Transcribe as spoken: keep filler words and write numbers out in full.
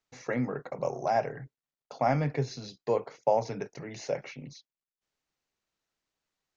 framework of a ladder, Climacus's book falls into three sections.